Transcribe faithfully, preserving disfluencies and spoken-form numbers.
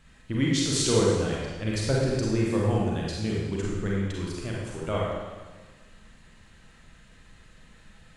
He reached the store at night and expected to leave for home the next noon, which would bring him to his camp before dark.